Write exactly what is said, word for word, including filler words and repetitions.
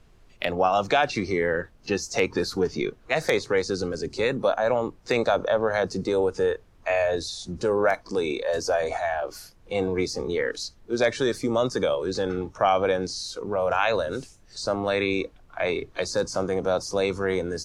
And while I've got you here, just take this with you. I faced racism as a kid, but I don't think I've ever had to deal with it as directly as I have in recent years. It was actually a few months ago. It was in Providence, Rhode Island. Some lady, I, I said something about slavery, and this